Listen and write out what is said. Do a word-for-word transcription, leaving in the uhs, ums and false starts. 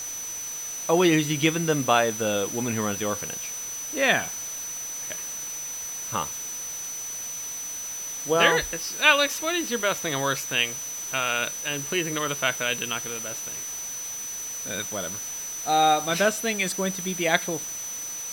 Oh, wait, is he given them by the woman who runs the orphanage? Yeah. Okay. Huh. Well, Alex, what is your best thing and worst thing? Uh, and please ignore the fact that I did not get the best thing. Uh, whatever. Uh, my best thing is going to be the actual